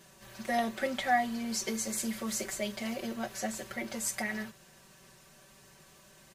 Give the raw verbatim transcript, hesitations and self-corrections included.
The printer I use is a C four six eighty. It works as a printer scanner.